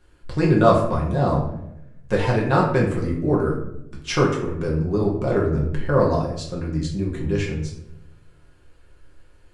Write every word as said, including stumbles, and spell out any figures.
Plain enough by now that had it not been for the order, the church would have been little better than paralyzed under these new conditions.